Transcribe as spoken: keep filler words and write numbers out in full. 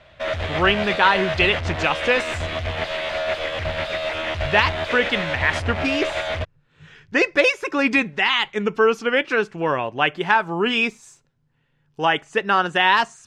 bring the guy who did it to justice. That freaking masterpiece. They basically did that in the Person of Interest world. Like, you have Reese, like, sitting on his ass,